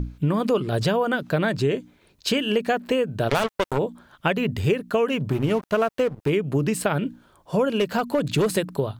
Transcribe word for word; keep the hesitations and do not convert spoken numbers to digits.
ᱱᱚᱶᱟ ᱫᱚ ᱞᱟᱡᱟᱣ ᱟᱱᱟᱜ ᱠᱟᱱᱟ ᱡᱮ ᱪᱮᱫ ᱞᱮᱠᱟᱛᱮ ᱫᱟᱞᱟᱞ ᱠᱚᱫᱚ ᱟᱹᱰᱤ ᱰᱷᱮᱨ ᱠᱟᱹᱣᱰᱤ ᱵᱤᱱᱤᱭᱳᱜ ᱛᱟᱞᱟᱛᱮ ᱵᱮᱼᱵᱩᱫᱤᱥᱟᱱ ᱦᱚᱲ ᱞᱮᱠᱷᱟ ᱠᱚ ᱡᱚᱥ ᱮᱫ ᱠᱚᱣᱟ ᱾